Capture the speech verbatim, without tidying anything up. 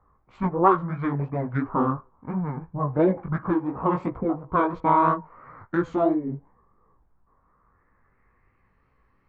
Civil Rights Museum was going to get her mm-hmm. revoked because of her support for Palestine. And so